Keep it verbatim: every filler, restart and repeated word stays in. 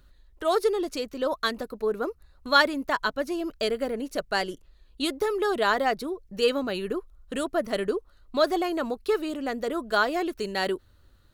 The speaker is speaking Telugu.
ట్రోజనుల చేతిలో అంతకు పూర్వం వారింత అపజయం ఎరగరని చెప్పాలి యుద్ధంలో రారాజు దేవమయుడు రూపధరుడు మొదలైన ముఖ్యవీరులందరూ గాయాలు తిన్నారు.